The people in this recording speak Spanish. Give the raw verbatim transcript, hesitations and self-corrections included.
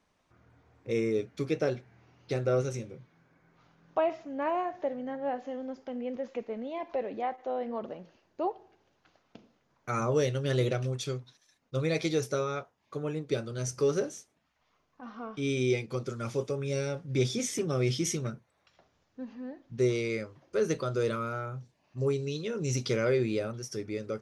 Eh, ¿tú qué tal? ¿Qué andabas haciendo? Pues nada, terminando de hacer unos pendientes que tenía, pero ya todo en orden. ¿Tú? Ah, bueno, me alegra mucho. No, mira que yo estaba como limpiando unas cosas Ajá. y encontré una foto mía viejísima, viejísima, Ujú. de, pues, de cuando era muy niño, ni siquiera vivía donde estoy viviendo